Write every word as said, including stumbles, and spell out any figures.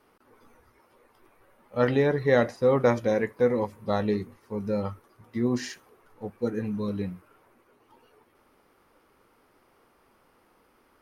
Earlier he had served as director of ballet for the Deutsche Oper in Berlin.